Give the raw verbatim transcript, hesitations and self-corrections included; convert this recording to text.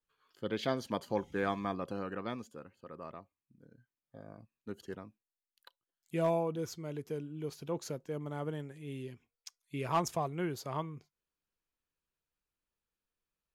För det känns som att folk blir anmälda till höger och vänster för det där uh, nu för tiden. Ja, och det som är lite lustigt också att jag menar, även in i, i hans fall nu så han